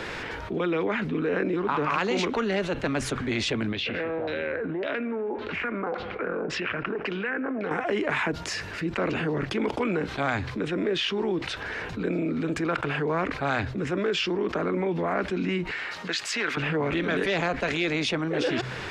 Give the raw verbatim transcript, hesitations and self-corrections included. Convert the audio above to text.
ولا وحده لأن يردها. علاش كل هذا التمسك بهشام المشيخي؟ آه لأنه ثم آه ثقات، لكن لا نمنع أي أحد في إطار الحوار كما قلنا. آه. ما ثماش شروط لانطلاق الحوار. آه. ما ثماش شروط على الموضوعات اللي باش تصير في الحوار بما فيها تغيير هشام المشيخي.